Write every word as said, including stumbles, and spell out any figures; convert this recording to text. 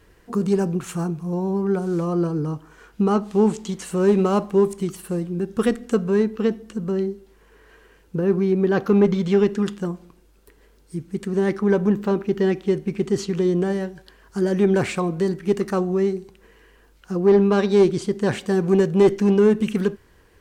Quand dit la bonne femme, oh là là là là, ma pauvre petite feuille, ma pauvre petite feuille, mais prête ta beuille, prête ta beuille. Ben oui, mais la comédie durait tout le temps. Et puis tout d'un coup, la bonne femme qui était inquiète, puis qui était sur les nerfs, elle allume la chandelle, puis qui était caouée. Ah oui, le marié qui s'était acheté un bonnet de nez tout neuf, puis qui voulait...